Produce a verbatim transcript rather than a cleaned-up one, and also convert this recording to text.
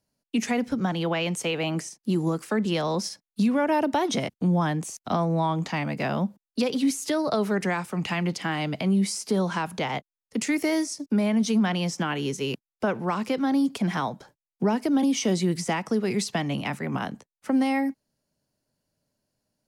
You try to put money away in savings. You look for deals. You wrote out a budget once a long time ago. Yet you still overdraft from time to time and you still have debt. The truth is, managing money is not easy, but Rocket Money can help. Rocket Money shows you exactly what you're spending every month. From there,